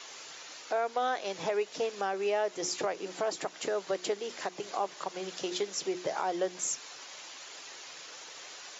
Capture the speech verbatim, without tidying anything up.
Irma and Hurricane Maria destroyed infrastructure, virtually cutting off communications with the islands.